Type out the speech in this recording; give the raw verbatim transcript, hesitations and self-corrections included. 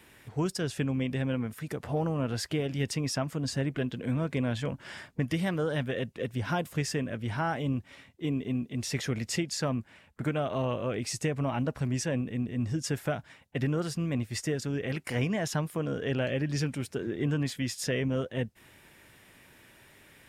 hovedstadsfænomen, det her med, at man frigør pornoen, og der sker alle de her ting i samfundet, særligt blandt den yngre generation. Men det her med, at, at, at vi har et frisind, at vi har en, en, en, en seksualitet, som begynder at, at eksistere på nogle andre præmisser end, end, end hidtil før, er det noget, der sådan manifesterer sig ud i alle grene af samfundet, eller er det ligesom du indledningsvis sagde med, at